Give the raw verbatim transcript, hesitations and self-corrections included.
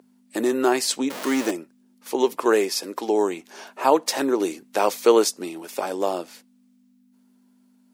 And in thy sweet breathing, full of grace and glory, how tenderly thou fillest me with thy love.